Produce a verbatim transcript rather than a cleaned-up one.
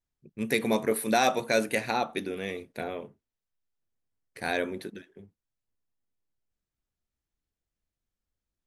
Não tem como aprofundar por causa que é rápido, né? E tal. Cara, muito doido.